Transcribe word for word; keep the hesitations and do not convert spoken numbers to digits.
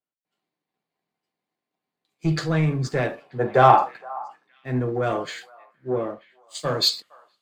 He claims that the Doc and the Welsh were first